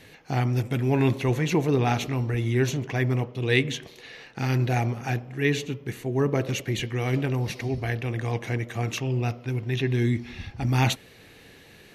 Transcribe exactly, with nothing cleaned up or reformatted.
Um, they've been winning trophies over the last number of years and climbing up the leagues. And um, I'd raised it before about this piece of ground, and I was told by Donegal County Council that they would need to do a master